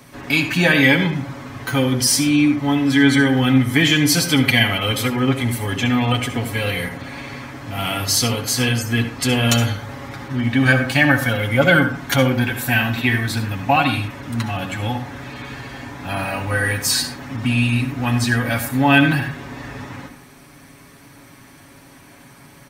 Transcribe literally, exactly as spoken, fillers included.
A P I M, code C one zero zero one, vision system camera. That's what we're looking for, general electrical failure. Uh, so it says that uh, we do have a camera failure. The other code that it found here was in the body module, uh, where it's B one zero F one.